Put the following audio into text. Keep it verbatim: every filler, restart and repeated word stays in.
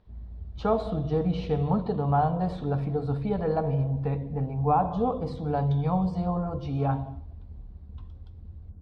Ciò suggerisce molte domande sulla filosofia della mente, del linguaggio e sulla gnoseologia.